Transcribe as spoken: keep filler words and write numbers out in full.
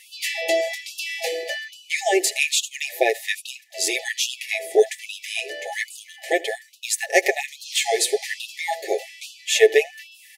Ulight's H twenty-five fifty Zebra G K four twenty P direct photo printer is the economical choice for printing barcode, shipping,